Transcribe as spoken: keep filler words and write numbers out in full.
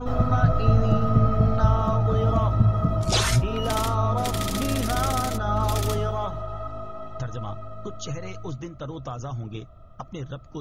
तर्जमा, कुछ चेहरे उस दिन तरोताज़ा होंगे, अपने रब को